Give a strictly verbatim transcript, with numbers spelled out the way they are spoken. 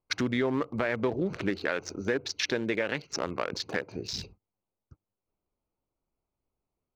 Studium war er beruflich als selbstständiger Rechtsanwalt tätig.